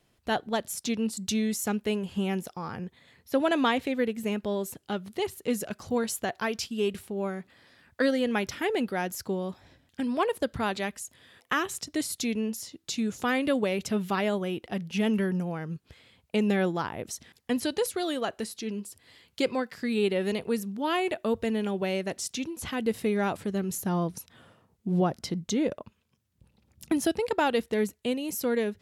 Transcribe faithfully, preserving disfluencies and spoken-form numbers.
that lets students do something hands-on. So one of my favorite examples of this is a course that I T A'd for early in my time in grad school. And one of the projects asked the students to find a way to violate a gender norm in their lives. And so this really let the students get more creative, and it was wide open in a way that students had to figure out for themselves what to do. And so think about if there's any sort of